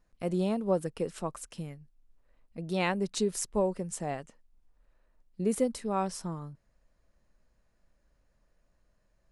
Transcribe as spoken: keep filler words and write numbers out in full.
At the end was the Kit Fox King. Again the chief spoke and said, "Listen to our song."